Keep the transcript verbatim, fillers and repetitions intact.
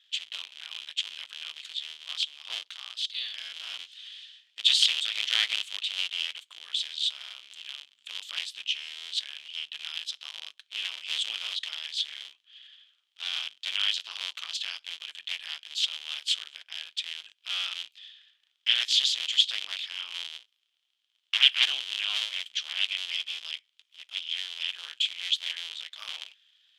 that you don't know and that you'll never know because you lost in the Holocaust. Yeah. And um, it just seems like, and Dragon fourteen eighty-eight, of course, is, um, you know, vilifies the Jews, and he denies that the Holocaust, you know, he's one of those guys who uh, denies that the Holocaust happened, but if it did happen, so what, sort of attitude. Um, and it's just interesting, like, how, I, I don't know if Dragon maybe, like, a year later or two years later was like, oh,